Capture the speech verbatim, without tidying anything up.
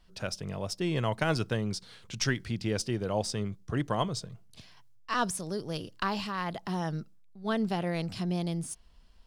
testing L S D and all kinds of things to treat P T S D that all seem pretty promising. Absolutely. I had um, one veteran come in and